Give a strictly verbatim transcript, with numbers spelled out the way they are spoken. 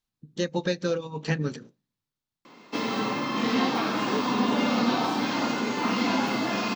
কে পোপে তোর ফ্যান বলতে পারো।